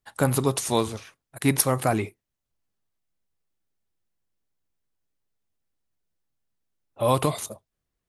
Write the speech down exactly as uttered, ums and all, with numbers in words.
كان ذا جود فازر، اكيد اتفرجت عليه. اه تحفه.